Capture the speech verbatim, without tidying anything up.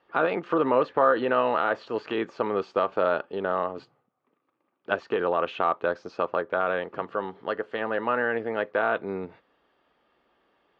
I think for the most part, you know, I still skate some of the stuff that, you know, I was, I skated a lot of shop decks and stuff like that. I didn't come from like a family of money or anything like that, and